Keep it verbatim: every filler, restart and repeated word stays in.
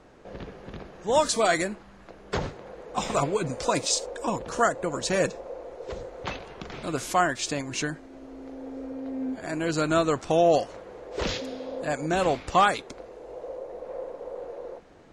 Volkswagen? Oh, that wooden plank just, oh, cracked over his head. Another fire extinguisher. And there's another pole. That metal pipe.